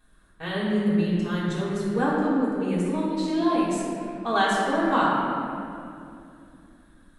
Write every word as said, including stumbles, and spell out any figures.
And in the meantime, Joan is welcome with me as long as she likes. I'll ask for her copy.